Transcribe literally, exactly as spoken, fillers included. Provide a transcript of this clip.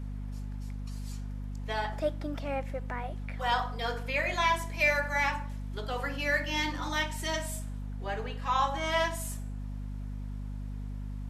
The, taking care of your bike. Well, no, the very last paragraph. Look over here again, Alexis. What do we call this?